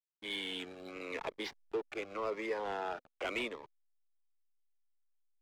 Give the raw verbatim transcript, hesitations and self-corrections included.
y mmm, ha visto que no había camino.